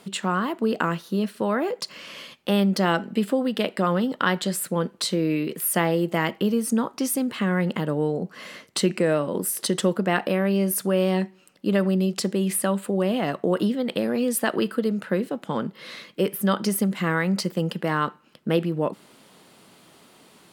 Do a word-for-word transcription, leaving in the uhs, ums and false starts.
tribe. We are here for it. And uh, before we get going, I just want to say that it is not disempowering at all to girls to talk about areas where, you know, we need to be self-aware, or even areas that we could improve upon. It's not disempowering to think about maybe what